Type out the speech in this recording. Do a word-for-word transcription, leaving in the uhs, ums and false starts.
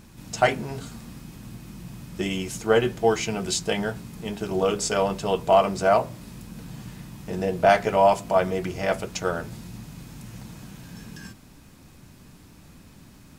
tighten the threaded portion of the stinger into the load cell until it bottoms out, and then back it off by maybe half a turn.